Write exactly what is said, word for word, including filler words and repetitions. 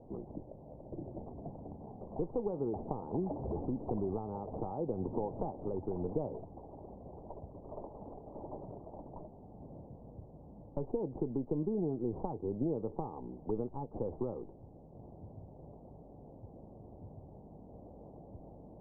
If the weather is fine, the sheep can be run outside and brought back later in the day. A shed should be conveniently sited near the farm with an access road.